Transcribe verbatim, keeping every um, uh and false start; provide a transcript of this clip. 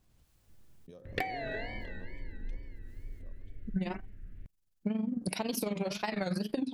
Ja, und dann habe ich einen Tag gearbeitet. Ja. Kann ich so unterschreiben. Also ich finde